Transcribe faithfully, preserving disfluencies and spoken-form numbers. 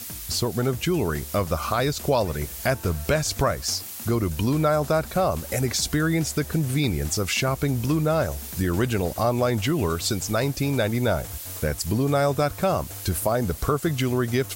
Assortment of jewelry of the highest quality at the best price. Go to Blue Nile dot com and experience the convenience of shopping Blue Nile, the original online jeweler since nineteen ninety-nine. That's Blue Nile dot com to find the perfect jewelry gift